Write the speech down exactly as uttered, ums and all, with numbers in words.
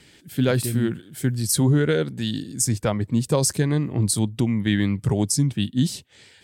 Vielleicht für, für die Zuhörer, die sich damit nicht auskennen und so dumm wie ein Brot sind wie ich.